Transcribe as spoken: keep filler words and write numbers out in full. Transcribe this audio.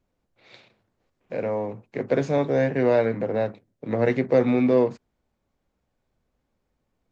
Pero qué pereza no tener rival, en verdad. El mejor equipo del mundo